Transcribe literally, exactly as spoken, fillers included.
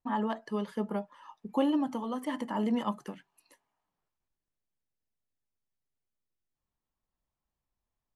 مع الوقت والخبرة، وكل ما تغلطي هتتعلمي اكتر.